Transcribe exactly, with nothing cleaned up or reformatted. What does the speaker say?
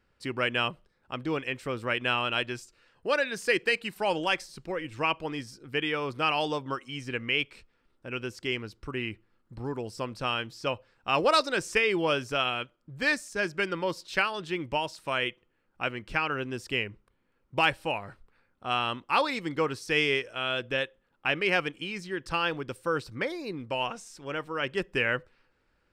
YouTube right now. I'm doing intros right now, and I just wanted to say thank you for all the likes and support you drop on these videos. Not all of them are easy to make. I know this game is pretty brutal sometimes. So uh, what I was going to say was uh, this has been the most challenging boss fight I've encountered in this game by far. Um, I would even go to say uh, that I may have an easier time with the first main boss whenever I get there.